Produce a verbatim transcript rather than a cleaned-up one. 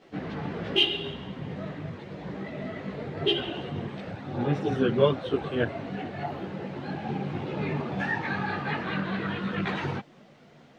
And this is the gold souk here.